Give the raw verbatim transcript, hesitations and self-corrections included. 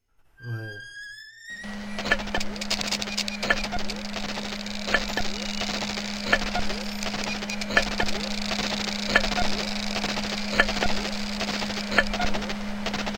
Ouais.